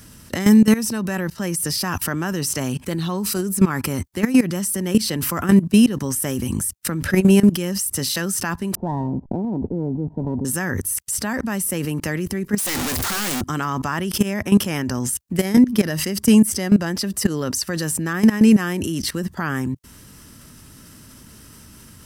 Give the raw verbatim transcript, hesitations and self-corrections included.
And there's no better place to shop for Mother's Day than Whole Foods Market. They're your destination for unbeatable savings. From premium gifts to show-stopping flags and irresistible desserts. Start by saving thirty-three percent with Prime on all body care and candles. Then get a fifteen-stem bunch of tulips for just nine ninety-nine each with Prime.